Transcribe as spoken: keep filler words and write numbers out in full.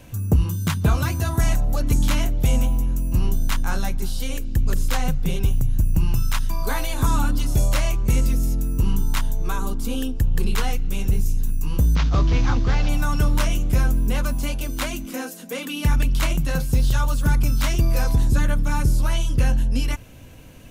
Mm, don't like the rap with the cap in it. Mm, I like the shit with the slap in it. Mm, grinding hard just to stack digits. Mm, my whole team, we need black business. Mm, okay, I'm grinding on the wake up, never taking pay cuts. Baby, I've been caked up since y'all was rocking Jacobs. Certified swanger, need a